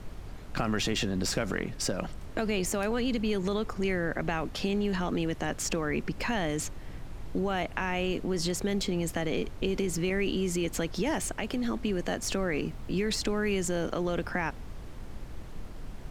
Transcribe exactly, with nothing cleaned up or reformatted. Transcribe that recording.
conversation and discovery. So okay, so I want you to be a little clearer about, can you help me with that story? Because what I was just mentioning is that it, it is very easy. It's like, yes, I can help you with that story. Your story is a, a load of crap.